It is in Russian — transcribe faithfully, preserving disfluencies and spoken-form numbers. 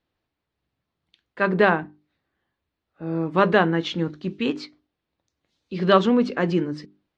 Когда э, вода начнет кипеть, их должно быть одиннадцать.